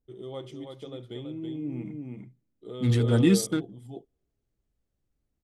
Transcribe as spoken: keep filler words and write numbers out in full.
Eu admito que ela é bem, ah, Individualista? vo-